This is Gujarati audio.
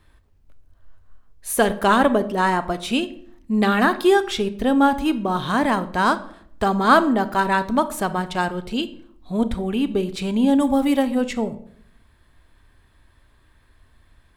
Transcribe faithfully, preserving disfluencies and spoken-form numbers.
સરકાર બદલાયા પછી નાણાકીય ક્ષેત્રમાંથી બહાર આવતા તમામ નકારાત્મક સમાચારોથી હું થોડી બેચેની અનુભવી રહ્યો છું.